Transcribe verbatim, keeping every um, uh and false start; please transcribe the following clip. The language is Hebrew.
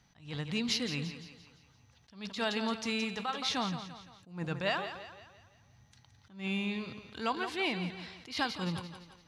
הילדים שלי תמיד שואלים אותי, דבר ראשון, הוא מדבר? אני לא מבין. תשאל קודם.